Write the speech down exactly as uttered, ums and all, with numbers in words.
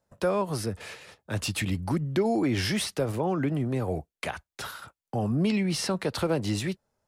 quatorze, intitulé Goutte d'eau, et juste avant le numéro quatre. En mille huit cent quatre-vingt-dix-huit,